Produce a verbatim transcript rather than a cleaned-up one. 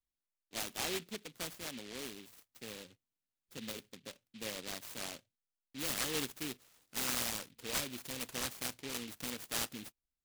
Like, I would put the pressure on the Warriors to to make the the last shot. Yeah, I would too. Uh, Kawhi just kind of crossed that court and he's kind of stopping